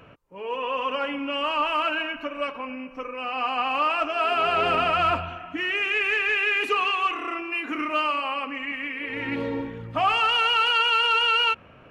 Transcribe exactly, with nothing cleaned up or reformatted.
Ora in altra contrada i giorni grami